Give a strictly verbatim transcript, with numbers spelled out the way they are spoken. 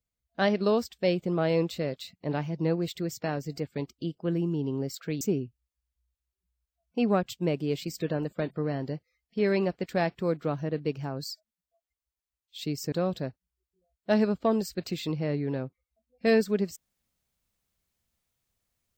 I had lost faith in my own church, and I had no wish to espouse a different, equally meaningless creed. See. He watched Meggie as she stood on the front veranda, peering up the track toward Drogheda Big House. She's her daughter. I have a fondness for Titian hair, you know. Hers would have...